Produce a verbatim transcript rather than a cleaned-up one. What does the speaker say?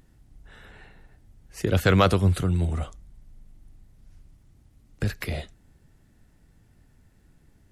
Si era fermato contro il muro. Perché?